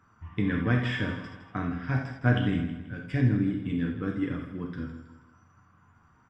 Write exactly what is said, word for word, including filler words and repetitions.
in a white shirt and hat paddling a canoe in a body of water.